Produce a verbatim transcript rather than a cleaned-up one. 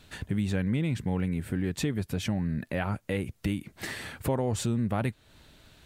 Det viser en meningsmåling ifølge tv-stationen R A D. For et år siden var det